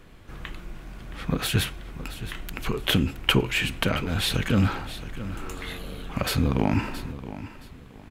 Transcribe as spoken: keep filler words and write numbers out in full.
Let's just let's just put some torches down in a second. Second. That's another one. That's another one.